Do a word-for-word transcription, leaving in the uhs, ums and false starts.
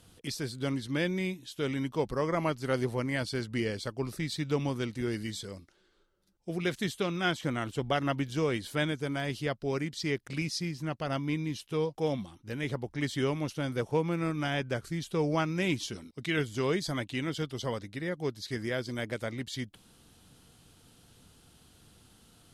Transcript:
Είστε συντονισμένοι στο ελληνικό πρόγραμμα της ραδιοφωνίας Ες Μπι Ες. Ακολουθεί σύντομο δελτίο ειδήσεων. Ο βουλευτής των Nationals, ο Μπάρναμπι Τζόις, φαίνεται να έχει απορρίψει εκκλήσεις να παραμείνει στο κόμμα. Δεν έχει αποκλείσει όμως το ενδεχόμενο να ενταχθεί στο One Nation. Ο κύριος Τζόις ανακοίνωσε το Σαββατοκύριακο ότι σχεδιάζει να εγκαταλείψει